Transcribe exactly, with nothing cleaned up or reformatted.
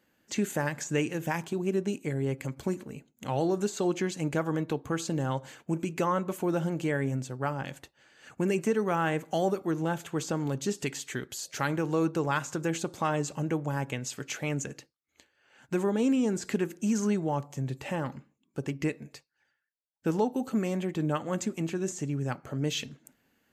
To fax, they evacuated the area completely. All of the soldiers and governmental personnel would be gone before the Hungarians arrived. When they did arrive, all that were left were some logistics troops trying to load the last of their supplies onto wagons for transit. The Romanians could have easily walked into town, but they didn't. The local commander did not want to enter the city without permission.